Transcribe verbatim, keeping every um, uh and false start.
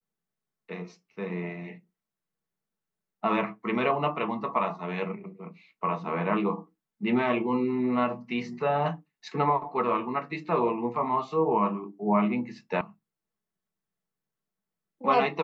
Este, a ver, primero una pregunta para saber, para saber algo. Dime algún artista, es que no me acuerdo, algún artista o algún famoso o, al- o alguien que se te... Bueno, Bueno, ahí te